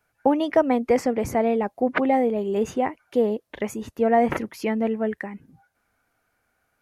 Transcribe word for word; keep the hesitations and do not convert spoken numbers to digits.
Únicamente sobresale la cúpula de la iglesia que, resistió la destrucción del volcán.